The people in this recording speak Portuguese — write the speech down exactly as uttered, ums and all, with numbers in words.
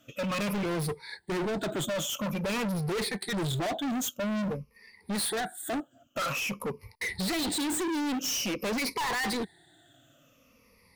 É maravilhoso. Pergunta para os nossos convidados, deixa que eles voltem e respondam. Isso é fantástico. Gente, é o seguinte, para a gente parar de